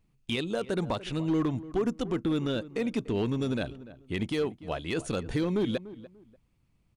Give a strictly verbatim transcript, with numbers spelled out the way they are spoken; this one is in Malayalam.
എല്ലാത്തരം ഭക്ഷണങ്ങളോടും പൊരുത്തപ്പെട്ടുവെന്ന് എനിക്ക് തോന്നുന്നതിനാൽ എനിക്ക് വലിയ ശ്രദ്ധയൊന്നുമില്ല.